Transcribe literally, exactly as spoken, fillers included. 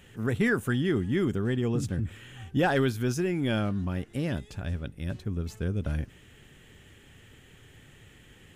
Here for you, you, the radio listener. Yeah, I was visiting uh, my aunt. I have an aunt who lives there that I